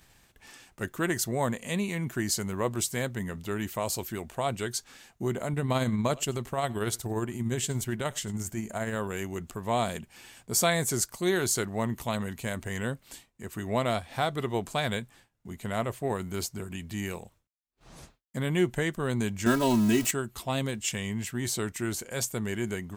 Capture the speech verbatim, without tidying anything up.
But critics warn any increase in the rubber stamping of dirty fossil fuel projects would undermine much of the progress toward emissions reductions the I R A would provide. The science is clear, said one climate campaigner. If we want a habitable planet, we cannot afford this dirty deal. In a new paper in the journal Nature Climate Change, researchers estimated that